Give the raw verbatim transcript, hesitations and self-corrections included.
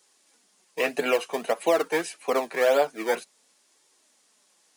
Entre los contrafuertes fueron creadas diversas